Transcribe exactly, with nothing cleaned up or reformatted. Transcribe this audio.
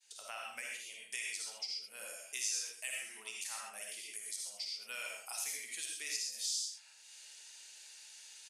about making it big as an entrepreneur is that everybody can make it big as an entrepreneur. I think because business